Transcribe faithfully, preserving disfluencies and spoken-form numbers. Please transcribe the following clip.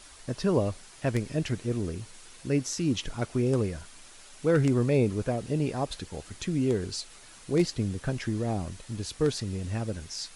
Attila, having entered Italy, laid siege to Aquileia, where he remained without any obstacle for two years, wasting the country round and dispersing the inhabitants.